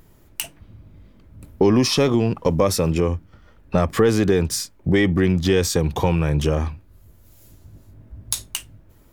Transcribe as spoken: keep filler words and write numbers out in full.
Olusegun Obasanjo na president wey bring G S M come Naija.